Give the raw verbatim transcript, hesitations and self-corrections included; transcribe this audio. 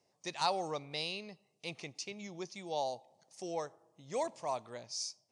that I will remain and continue with you all for your progress